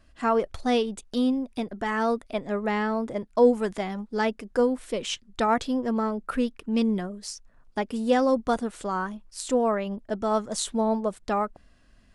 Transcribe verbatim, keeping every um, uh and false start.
how it played in and about and around and over them like a goldfish darting among creek minnows, like a yellow butterfly soaring above a swarm of dark